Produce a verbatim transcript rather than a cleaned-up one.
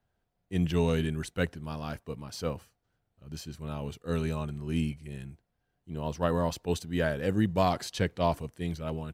enjoyed and respected my life but myself. Uh, this is when I was early on in the league, and, you know, I was right where I was supposed to be. I had every box checked off of things that I wanted